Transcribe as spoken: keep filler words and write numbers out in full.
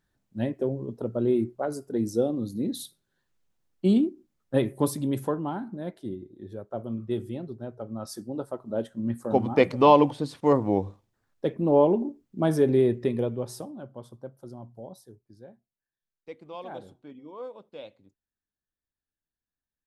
né? Então, eu trabalhei quase três anos nisso e né, consegui me formar, né? Que eu já estava me devendo, né? Estava na segunda faculdade que eu me formava. Como tecnólogo, você se formou? Tecnólogo, mas ele tem graduação, né? Eu posso até fazer uma pós, se eu quiser. Tecnólogo Cara, é superior ou técnico?